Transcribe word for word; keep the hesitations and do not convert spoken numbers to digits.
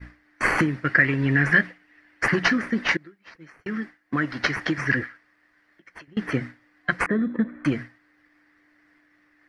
Семь поколений назад случился чудовищной силы магический взрыв. И в Тибете абсолютно все,